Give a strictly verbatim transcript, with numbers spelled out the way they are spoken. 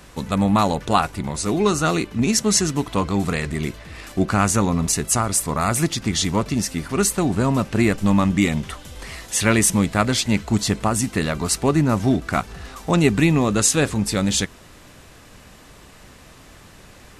da mu malo platimo za ulaz, ali nismo se zbog toga uvredili. Ukazalo nam se carstvo različitih životinjskih vrsta u veoma prijatnom ambijentu. Sreli smo i tadašnjeg kućepazitelja, gospodina Vuka. On je brinuo da sve funkcioniše